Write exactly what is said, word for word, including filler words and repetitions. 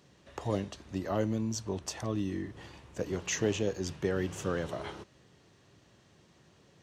point, the omens will tell you that your treasure is buried forever.